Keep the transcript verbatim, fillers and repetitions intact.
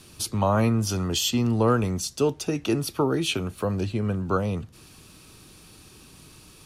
Minds and machine learning still take inspiration from the human brain.